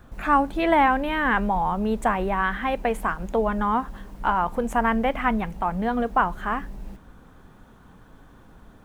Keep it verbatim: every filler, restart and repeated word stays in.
คราวที่แล้วเนี่ยหมอมีจ่ายยาให้ไปสามตัวเนาะเอ่อคุณสรัญได้ทานอย่างต่อเนื่องหรือเปล่าคะ